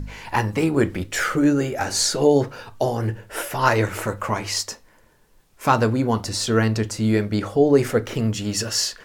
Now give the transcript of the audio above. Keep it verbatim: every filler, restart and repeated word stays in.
and they would be truly a soul on fire for Christ. Father, we want to surrender to you and be holy for King Jesus.